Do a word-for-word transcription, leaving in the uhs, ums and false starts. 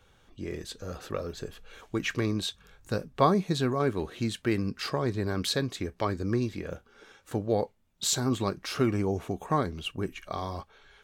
years Earth relative, which means that by his arrival he's been tried in absentia by the media for what sounds like truly awful crimes, which are